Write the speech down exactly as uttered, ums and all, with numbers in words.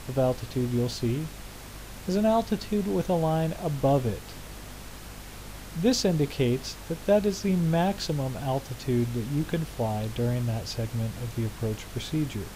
of altitude you'll see is an altitude with a line above it. This indicates that that is the maximum altitude that you can fly during that segment of the approach procedure.